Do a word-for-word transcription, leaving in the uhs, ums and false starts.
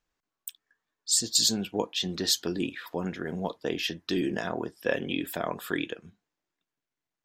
Citizens watch in disbelief, wondering what they should do now with their new-found freedom.